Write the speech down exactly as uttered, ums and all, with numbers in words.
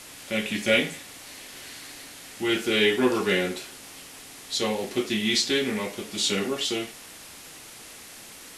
thank you thank, with a rubber band. So I'll put the yeast in and I'll put this over. So